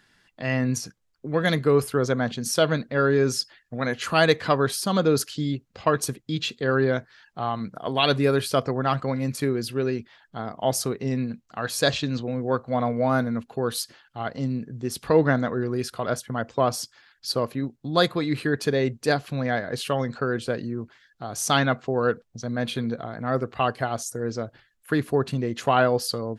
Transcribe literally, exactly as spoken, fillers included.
And we're going to go through, as I mentioned, seven areas. We're going to try to cover some of those key parts of each area. Um, a lot of the other stuff that we're not going into is really uh, also in our sessions when we work one-on-one, and of course, uh, in this program that we released called S P M I Plus. So if you like what you hear today, definitely, I, I strongly encourage that you uh, sign up for it. As I mentioned uh, in our other podcasts, there is a free fourteen day trial. So